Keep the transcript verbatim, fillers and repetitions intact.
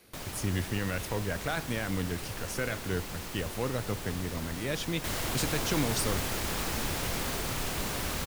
című filmet fogják látni, elmondja, hogy kik a szereplők, vagy ki a forgatókönyvíró, meg ilyesmi, és hát egy csomószor